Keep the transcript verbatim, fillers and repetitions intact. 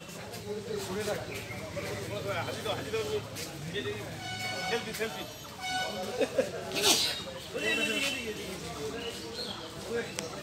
selfie selfie